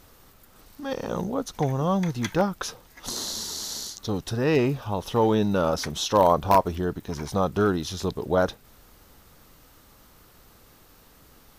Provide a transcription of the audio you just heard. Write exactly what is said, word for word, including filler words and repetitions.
Man, what's going on with you ducks? So today I'll throw in uh, some straw on top of here because it's not dirty, it's just a little bit wet.